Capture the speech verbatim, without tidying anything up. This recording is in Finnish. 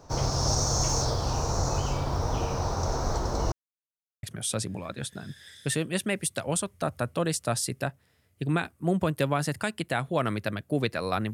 Me jossain simulaatiosta näin. Jos, jos me ei pystytä osoittaa tai todistaa sitä, ja kun mä, mun pointti on vaan se, että kaikki tämä huono, mitä me kuvitellaan, niin